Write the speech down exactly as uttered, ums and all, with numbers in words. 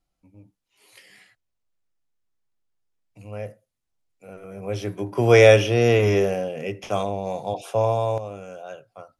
Mhm. Ouais. Euh, moi, j'ai beaucoup voyagé, et, euh, étant enfant. euh, à- enfin,